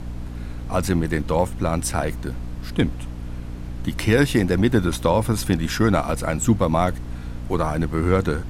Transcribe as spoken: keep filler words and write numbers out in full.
Als er mir den Dorfplan zeigte. Stimmt. Die Kirche in der Mitte des Dorfes finde ich schöner als ein Supermarkt oder eine Behörde